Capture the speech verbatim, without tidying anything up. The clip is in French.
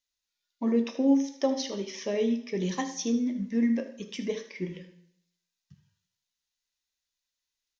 On le trouve tant sur les feuilles que les racines, bulbes et tubercules.